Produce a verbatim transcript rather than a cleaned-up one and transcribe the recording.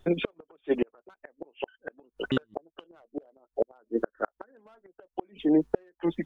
And some people say they are not able to. And I'm not going to be an answer. I imagine the police in the